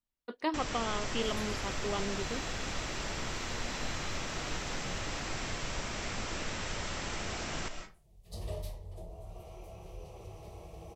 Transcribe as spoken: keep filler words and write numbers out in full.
Kah apa film satuan gitu?